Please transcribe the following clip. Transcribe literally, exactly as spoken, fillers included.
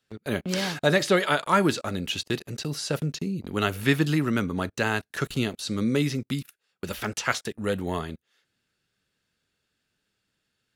Anyway, yeah. uh, next story. I, I was uninterested until seventeen, when I vividly remember my dad cooking up some amazing beef with a fantastic red wine.